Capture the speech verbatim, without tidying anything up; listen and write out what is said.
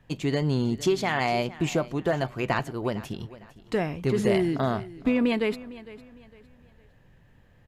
你觉得你接下来必须要不断的回答这个问题，对，对不对？就是、嗯，必须面对。